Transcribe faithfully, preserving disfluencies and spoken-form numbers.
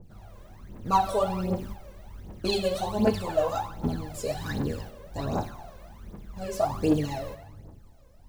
บางคนปีนึงเขาก็ไม่ทนแล้วอ่ะมันเสียหายเยอะแต่ว่าให้สองปีแล้ว